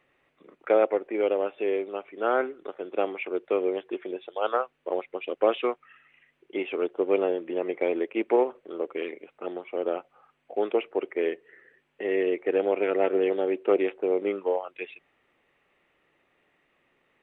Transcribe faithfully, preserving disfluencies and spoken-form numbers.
Cada partido ahora va a ser una final, nos centramos sobre todo en este fin de semana, vamos paso a paso y sobre todo en la dinámica del equipo, en lo que estamos ahora juntos porque eh, queremos regalarle una victoria este domingo ante